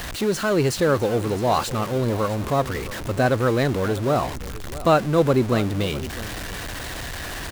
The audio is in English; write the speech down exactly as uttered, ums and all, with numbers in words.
She was highly hysterical over the loss not only of her own property, but that of her landlord as well. But nobody blamed me.